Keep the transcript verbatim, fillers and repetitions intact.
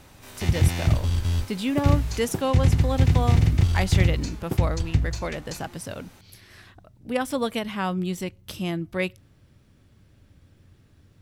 to disco. Did you know disco was political? I sure didn't before we recorded this episode. We also look at how music can break